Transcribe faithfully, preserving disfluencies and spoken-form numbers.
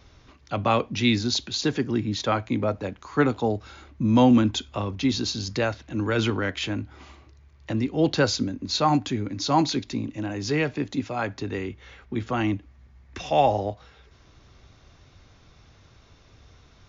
about Jesus. Specifically, he's talking about that critical moment of Jesus' death and resurrection. And the Old Testament in Psalm two, in Psalm sixteen, in Isaiah fifty-five today, we find Paul